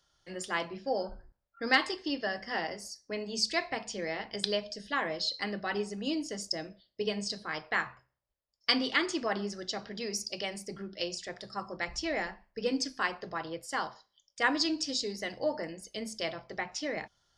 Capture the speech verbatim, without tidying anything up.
in the slide before, rheumatic fever occurs when the strep bacteria is left to flourish and the body's immune system begins to fight back. And the antibodies which are produced against the group A streptococcal bacteria begin to fight the body itself, damaging tissues and organs instead of the bacteria.